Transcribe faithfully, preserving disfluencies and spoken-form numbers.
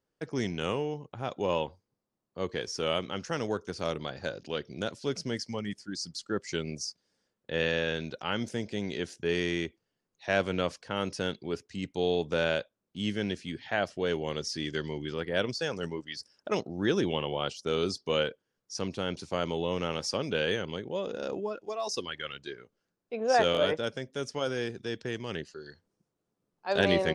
Technically, no. How, well, okay, so I'm I'm trying to work this out in my head. Like Netflix makes money through subscriptions, and I'm thinking if they have enough content with people that even if you halfway want to see their movies, like Adam Sandler movies, I don't really want to watch those, but sometimes if I'm alone on a Sunday, I'm like, well, uh, what what else am I gonna do? Exactly. So I, I think that's why they, they pay money for I anything